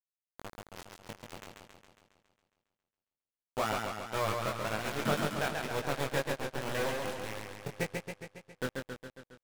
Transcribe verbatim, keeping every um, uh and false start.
Wah,